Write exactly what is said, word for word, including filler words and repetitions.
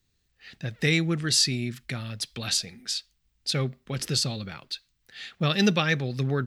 that they would receive God's blessings. So what's this all about? Well, in the Bible, the word